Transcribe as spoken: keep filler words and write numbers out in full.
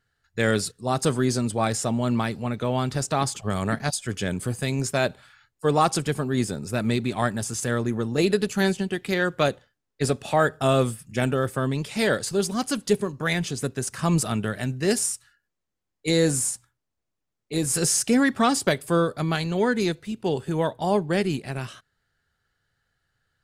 There's lots of reasons why someone might want to go on testosterone or estrogen for things that, for lots of different reasons that maybe aren't necessarily related to transgender care, but is a part of gender affirming care. So there's lots of different branches that this comes under. And this is, is a scary prospect for a minority of people who are already at a